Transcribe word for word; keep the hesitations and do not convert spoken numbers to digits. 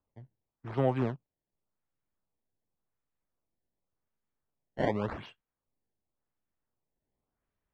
Ils ont envie, hein. Ah, moi aussi.